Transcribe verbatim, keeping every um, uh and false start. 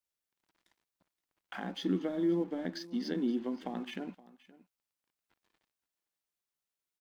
Absolute value of x is an even function.